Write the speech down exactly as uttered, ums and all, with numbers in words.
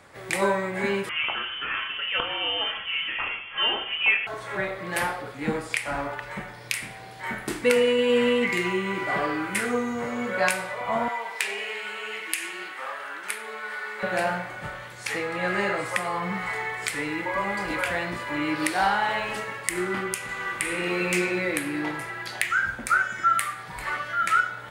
Lonely. Straighten out with your spout. Baby beluga. Oh, baby beluga. Sing me a little song. Say to all your friends we'd like to hear you.